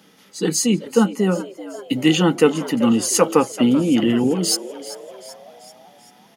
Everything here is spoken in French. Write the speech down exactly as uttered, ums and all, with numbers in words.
Celle-ci est, inter... est déjà interdite dans les certains pays et les lois